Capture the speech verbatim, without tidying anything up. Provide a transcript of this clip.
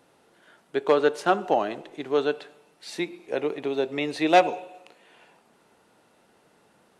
because at some point it was at sea… it was at mean sea level.